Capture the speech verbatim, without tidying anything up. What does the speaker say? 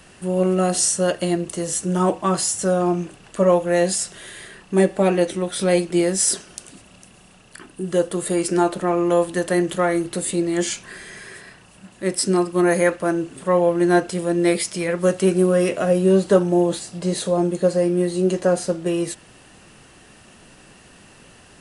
last uh, empties. Now as um, progress, my palette looks like this. The Too Faced Natural Love that I'm trying to finish. It's not gonna happen, probably not even next year, but anyway, I use the most this one because I'm using it as a base.